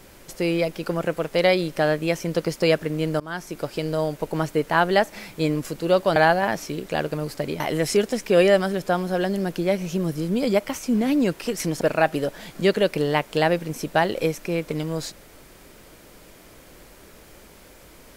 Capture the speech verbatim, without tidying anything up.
Estoy aquí como reportera y cada día siento que estoy aprendiendo más y cogiendo un poco más de tablas, y en un futuro con Rada, sí, claro que me gustaría. Lo cierto es que hoy además lo estábamos hablando en maquillaje y dijimos, Dios mío, ya casi un año, que se nos ve rápido. Yo creo que la clave principal es que tenemos